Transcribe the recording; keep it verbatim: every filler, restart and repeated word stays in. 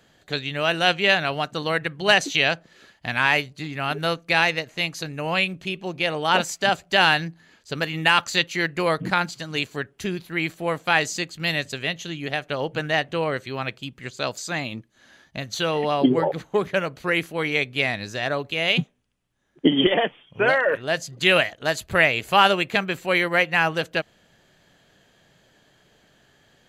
because, you know, I love you and I want the Lord to bless you. And I, you know, I'm the guy that thinks annoying people get a lot of stuff done. Somebody knocks at your door constantly for two, three, four, five, six minutes. Eventually you have to open that door if you want to keep yourself sane. And so uh, we're we're going to pray for you again. Is that okay? Yes, sir. Let, let's do it. Let's pray. Father, we come before you right now. Lift up.